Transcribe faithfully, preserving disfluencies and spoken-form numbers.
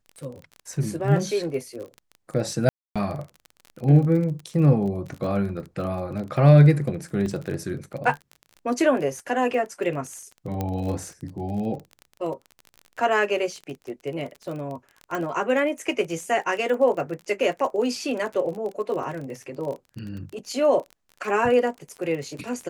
そう素晴らしいんですよ。もしかしてなんかオーブン機能とかあるんだったら、なんか唐揚げとかも作れちゃったりするんですか？あ、もちろんです。唐揚げは作れます。おー、すごー。そう唐揚げレシピって言ってね、そのあの油につけて実際揚げる方がぶっちゃけやっぱ美味しいなと思うことはあるんですけど、うん、一応唐揚げだって作れるし、パスタ